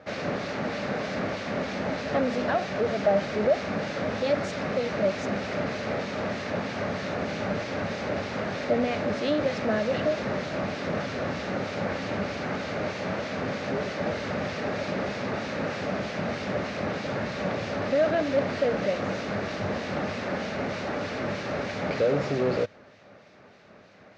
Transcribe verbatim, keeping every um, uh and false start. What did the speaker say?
Haben Sie auch Ihre Beispiele? Jetzt Bildwechsel. Bemerken Sie das Magische? Höre mit Filmtext. Grenzenlos